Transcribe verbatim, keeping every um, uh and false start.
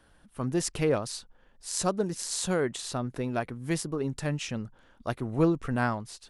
From this chaos suddenly surged something like a visible intention, like a will pronounced.